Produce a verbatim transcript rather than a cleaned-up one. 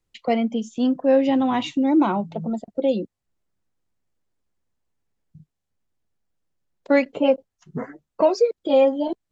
de quarenta e cinco eu já não acho normal, pra começar por aí. Porque, com certeza.